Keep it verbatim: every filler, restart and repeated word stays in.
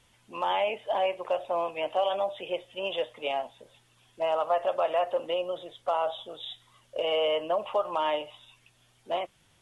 Mas a educação ambiental ela não se restringe às crianças, né? Ela vai trabalhar também nos espaços é, não formais, né?